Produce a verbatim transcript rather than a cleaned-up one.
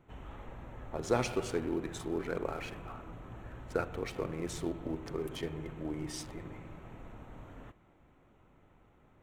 A zašto se ljudi služe lažima? Zato što nisu utvrđeni u istini.